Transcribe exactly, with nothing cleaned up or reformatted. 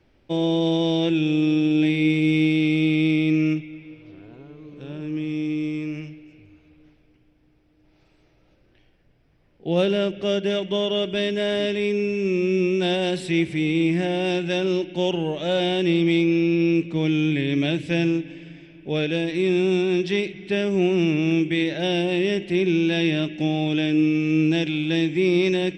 الضالين آمين. ولقد ضربنا للناس في هذا القرآن من كل مثل ولئن جئتهم بآية ليقولن الذين